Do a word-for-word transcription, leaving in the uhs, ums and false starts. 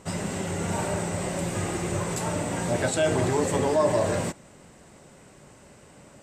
Like I said, we do it for the love of it.